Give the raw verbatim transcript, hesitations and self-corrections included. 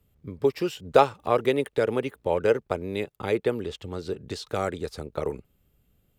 بہٕ چھس داہ آرگینِک ٹٔرمٔرک پوڈر پنِنہِ آیٹم لسٹہٕ منٛز ڈسکارڑ یژھان کرُن